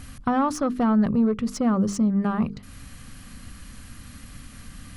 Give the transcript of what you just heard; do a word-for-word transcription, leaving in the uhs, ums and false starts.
I also found that we were to sail the same night.